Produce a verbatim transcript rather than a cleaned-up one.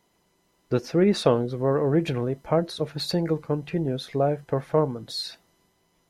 The three songs were originally parts of a single continuous live performance.